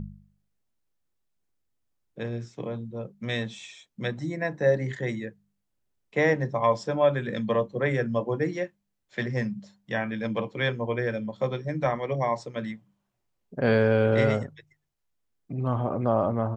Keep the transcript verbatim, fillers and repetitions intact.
آه، السؤال ده ماشي. مدينة تاريخية كانت عاصمة للإمبراطورية المغولية في الهند، يعني الإمبراطورية المغولية لما خدوا الهند عملوها عاصمة ليهم. إيه هي آه، المدينة؟ انا انا انا